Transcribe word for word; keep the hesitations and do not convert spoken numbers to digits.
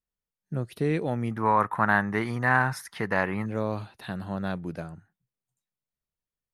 نکته امیدوار کننده این است که در این راه تنها نبودم.